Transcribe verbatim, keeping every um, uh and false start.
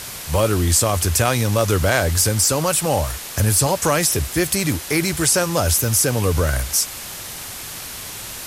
buttery soft Italian leather bags, and so much more. And it's all priced at fifty to eighty percent less than similar brands.